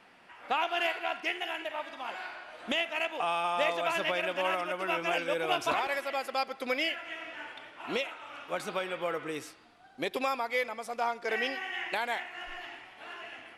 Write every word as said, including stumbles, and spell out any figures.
කාමරයකටවත් ගෙන්න ගන්න එපා පුතුමාලා. මේ කරපු දේශපාලන සභා සභාපතිතුමනි මේ what's the point of order please. මෙතුමා මගේ නම සඳහන් කරමින් නෑ නෑ